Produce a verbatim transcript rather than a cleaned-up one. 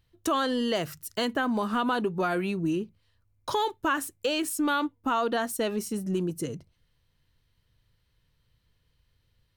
turn left enter Muhammadu Buhari way, come pass Aceman Powder Services Limited.